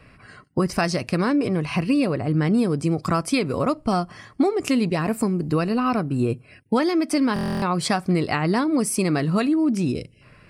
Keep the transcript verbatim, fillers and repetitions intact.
وتفاجأ كمان بأنه الحرية والعلمانية والديمقراطية بأوروبا مو مثل اللي بيعرفهم بالدول العربية، ولا مثل ما وشاف من الإعلام والسينما الهوليوودية.